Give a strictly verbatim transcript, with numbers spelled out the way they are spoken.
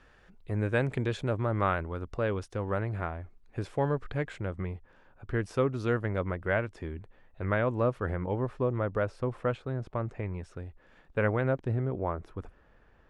In the then condition of my mind, where the play was still running high, his former protection of me appeared so deserving of my gratitude, and my old love for him overflowed my breast so freshly and spontaneously, that I went up to him at once with